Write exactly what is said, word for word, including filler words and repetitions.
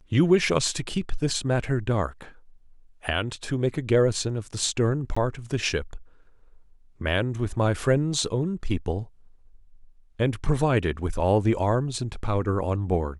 You wish us to keep this matter dark, and to make a garrison of the stern part of the ship, manned with my friend's own people, and provided with all the arms and powder on board.